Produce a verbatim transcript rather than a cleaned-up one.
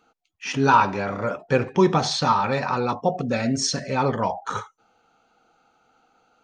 Schlager, per poi passare alla pop dance e al rock.